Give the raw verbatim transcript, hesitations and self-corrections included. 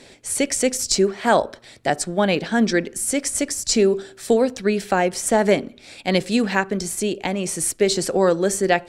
six six two HELP. That's one eight hundred, six six two, four three five seven. And if you happen to see any suspicious or illicit activity